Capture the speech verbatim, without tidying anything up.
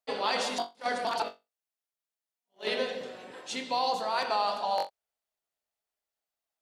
why she starts boxing. Believe it? She balls her eyeball all